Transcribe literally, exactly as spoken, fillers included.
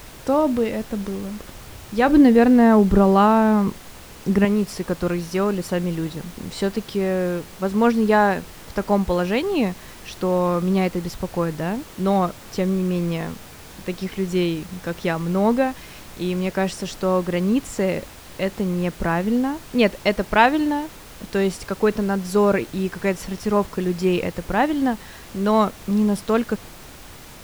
Что бы это было? Я бы, наверное, убрала границы, которые сделали сами люди. Все-таки, возможно, я в таком положении, что меня это беспокоит, да, но, тем не менее, таких людей, как я, много, и мне кажется, что границы — это неправильно. Нет, это правильно, то есть какой-то надзор и какая-то сортировка людей — это правильно, но не настолько